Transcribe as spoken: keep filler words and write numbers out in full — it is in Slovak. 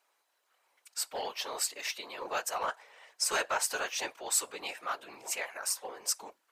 Spoločnosť ešte neuvádzala svoje pastoračné pôsobenie v Maduniciach na Slovensku